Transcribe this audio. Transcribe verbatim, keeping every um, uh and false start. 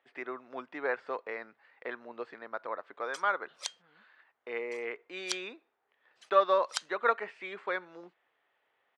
existir un multiverso en el mundo cinematográfico de Marvel. Uh-huh. Eh, y todo, yo creo que sí fue muy